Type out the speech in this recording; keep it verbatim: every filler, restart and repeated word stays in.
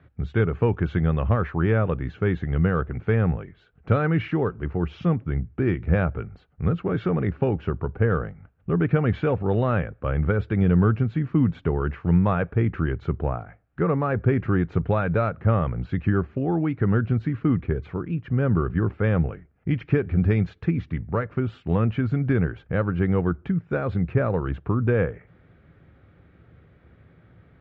instead of focusing on the harsh realities facing American families. Time is short before something big happens, and that's why so many folks are preparing. They're becoming self-reliant by investing in emergency food storage from My Patriot Supply. Go to my patriot supply dot com and secure four-week emergency food kits for each member of your family. Each kit contains tasty breakfasts, lunches, and dinners, averaging over two thousand calories per day.